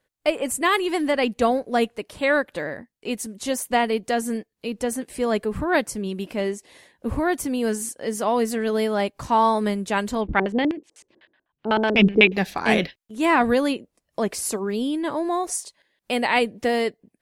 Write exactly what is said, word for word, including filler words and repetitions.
It's not even that I don't like the character. It's just that it doesn't it doesn't feel like Uhura to me, because Uhura to me was is always a really like calm and gentle presence. Um, and dignified. And, yeah, really like serene almost. And I the